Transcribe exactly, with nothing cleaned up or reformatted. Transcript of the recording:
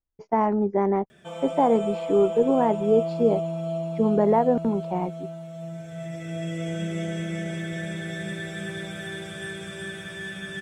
سر میزند. پسر بیشعور بگو قضیه چیه؟ جون به لبمون کردی.